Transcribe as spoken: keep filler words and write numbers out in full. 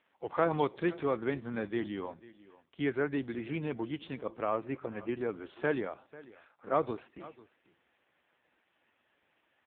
Obhajamo tretjo adventno nedeljo, ki je zaradi bližine božičnega praznika nedelja veselja, radosti.